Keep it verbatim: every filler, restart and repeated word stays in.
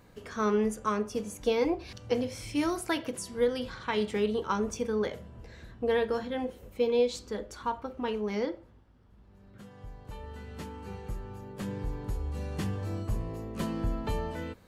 It comes onto the skin and it feels like it's really hydrating onto the lip. I'm gonna go ahead and finish the top of my lip.